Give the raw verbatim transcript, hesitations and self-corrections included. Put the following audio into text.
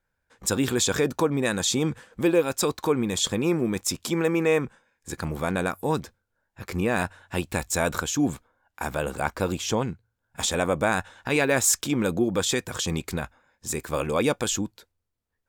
צריך לשחד כל מיני אנשים ולרצות כל מיני שכנים ומציקים למיניהם. זה כמובן עלה עוד. הקנייה הייתה צעד חשוב, אבל רק הראשון. השלב הבא היה להסכים לגור בשטח שנקנה. זה כבר לא היה פשוט.